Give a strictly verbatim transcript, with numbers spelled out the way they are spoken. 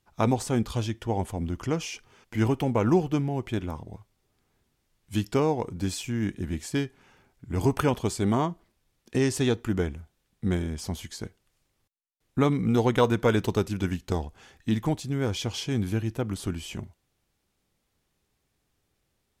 amorça une trajectoire en forme de cloche, puis retomba lourdement au pied de l'arbre. Victor, déçu et vexé, le reprit entre ses mains et essaya de plus belle, mais sans succès. L'homme ne regardait pas les tentatives de Victor, il continuait à chercher une véritable solution.